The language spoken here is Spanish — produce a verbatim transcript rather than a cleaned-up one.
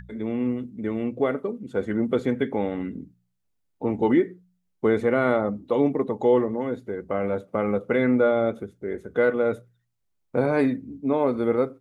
de un, de un cuarto, o sea, si había un paciente con, con COVID, pues era todo un protocolo, ¿no? Este, para las, para las prendas, este, sacarlas. Ay, no, de verdad,